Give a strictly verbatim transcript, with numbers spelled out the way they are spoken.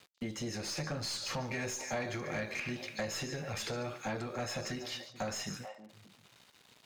It is the second strongest hydrocyclic acid after hydroastatic acid.